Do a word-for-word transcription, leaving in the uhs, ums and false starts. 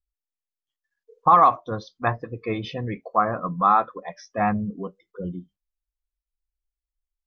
Part of the specification requires a bar to extend vertically.